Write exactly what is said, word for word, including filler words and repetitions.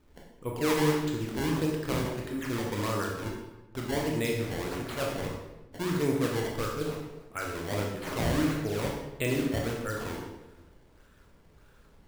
According to the ancient constitution of the monarchy, the Baltic native was successful, choosing for this purpose either one of his sons or any other person.